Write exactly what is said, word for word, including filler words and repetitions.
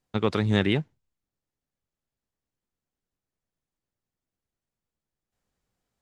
¿Alguna otra ingeniería?